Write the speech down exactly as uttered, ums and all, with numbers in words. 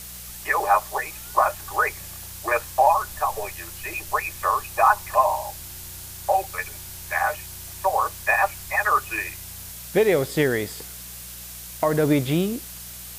You have reached Russ Grease with R W C research dot com. Open dash source dash energy. Video series R W G